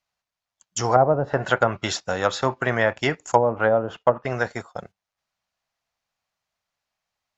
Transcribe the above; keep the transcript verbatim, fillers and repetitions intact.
Jugava de centrecampista i el seu primer equip fou el Real Sporting de Gijón.